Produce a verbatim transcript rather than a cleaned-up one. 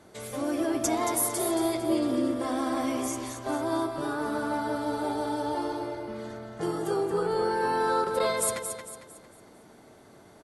For your destiny lies above, though the world is